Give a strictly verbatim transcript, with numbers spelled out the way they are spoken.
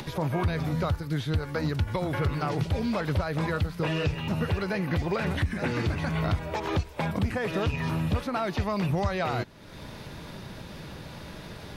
is van voor negentien tachtig, dus uh, ben je boven, nou onder de vijfendertig, dan uh, wordt het denk ik een probleem. Want die geeft hoor, nog zo'n uitje van Voyage.